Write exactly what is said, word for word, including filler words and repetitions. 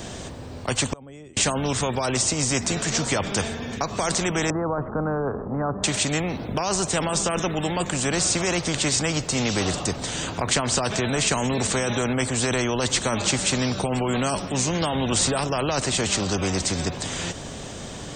Açıklamayı Şanlıurfa Valisi İzzettin Küçük yaptı. AK Partili Belediye Başkanı Nihat Çiftçi'nin bazı temaslarda bulunmak üzere Siverek ilçesine gittiğini belirtti. Akşam saatlerinde Şanlıurfa'ya dönmek üzere yola çıkan Çiftçi'nin konvoyuna uzun namlulu silahlarla ateş açıldığı belirtildi.